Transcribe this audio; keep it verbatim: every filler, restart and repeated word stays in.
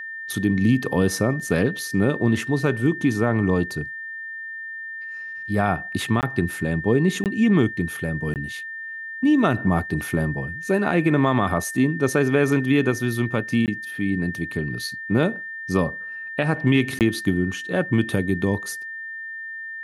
zu dem Lied äußern selbst, ne? Und ich muss halt wirklich sagen, Leute, ja, ich mag den Flamboy nicht und ihr mögt den Flamboy nicht. Niemand mag den Flamboy. Seine eigene Mama hasst ihn. Das heißt, wer sind wir, dass wir Sympathie für ihn entwickeln müssen, ne? So, er hat mir Krebs gewünscht, er hat Mütter gedoxt.